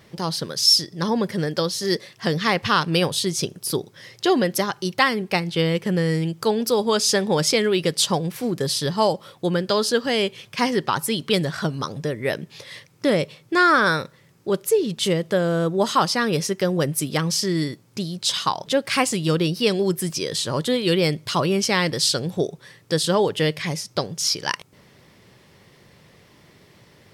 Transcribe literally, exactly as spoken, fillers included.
到什么事，然后我们可能都是很害怕没有事情做，就我们只要一旦感觉可能工作或生活陷入一个重复的时候，我们都是会开始把自己变得很忙的人。对，那我自己觉得我好像也是跟蚊子一样是低潮，就开始有点厌恶自己的时候，就是有点讨厌现在的生活的时候，我就会开始动起来。